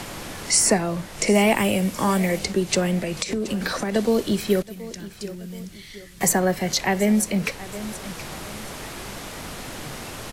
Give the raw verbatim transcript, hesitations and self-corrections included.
So, today I am honored to be joined by two incredible Ethiopian adopted women, Aselefetch Evans and